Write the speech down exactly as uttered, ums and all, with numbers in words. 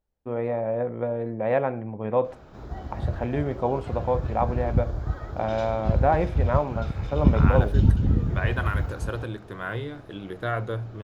عيا- العيال عن الموبايلات، عشان خليهم يكونوا صداقات يلعبوا لعبة. آه ده هيفرق معاهم عشان لما على يكبروا. فكرة، بعيدا عن التأثيرات الاجتماعية، البتاع ده